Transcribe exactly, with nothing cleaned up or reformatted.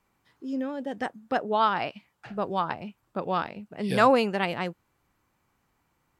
You know, that, that, but why? But why? But why? And yeah. knowing that I, I